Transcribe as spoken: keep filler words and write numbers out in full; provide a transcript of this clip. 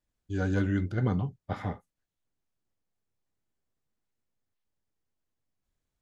Y ahí hay un tema, ¿no? Ajá.